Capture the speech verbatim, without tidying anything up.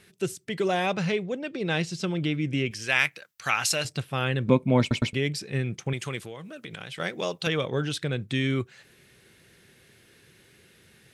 The Speaker Lab. Hey, wouldn't it be nice if someone gave you the exact process to find and book more gigs in twenty twenty-four? That'd be nice, right? Well, I'll tell you what, we're just going to do